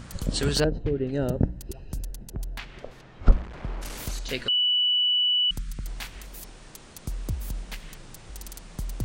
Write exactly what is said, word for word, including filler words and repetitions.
So as that's loading up, let's take a